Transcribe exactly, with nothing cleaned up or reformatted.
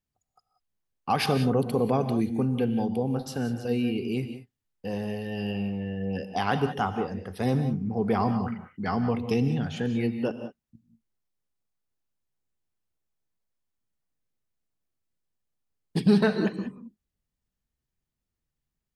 عشر مرات ورا بعض، ويكون الموضوع مثلا زي ايه، آه إعادة تعبئة. أنت فاهم، هو بيعمر بيعمر تاني عشان يبدأ.